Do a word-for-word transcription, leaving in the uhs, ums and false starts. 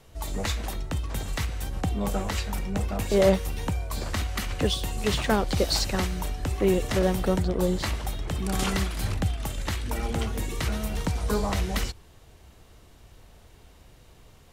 Not that much, not that much. Yeah. Just, just try not to get scammed for, you, for them guns at least. No. No, no, it's, uh,